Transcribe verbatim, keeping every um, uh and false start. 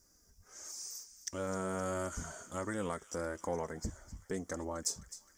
Uh, I really like the coloring, pink and white.